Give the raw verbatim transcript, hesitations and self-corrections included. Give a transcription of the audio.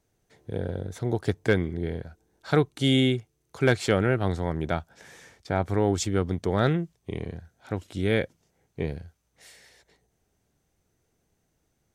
예, 선곡했던 예, 하루키 컬렉션을 방송합니다. 자, 앞으로 오십여 분 동안 예, 하루키의 예,